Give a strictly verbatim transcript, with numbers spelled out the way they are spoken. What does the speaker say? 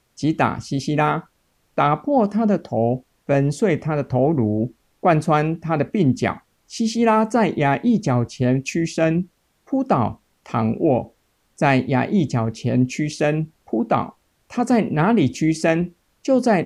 击打西西拉，打破他的头，粉碎他的头颅，贯穿他的鬓角。西西拉在亚裔脚前屈身，扑倒躺卧，在亚裔脚前屈身扑倒。他在哪里屈身，就在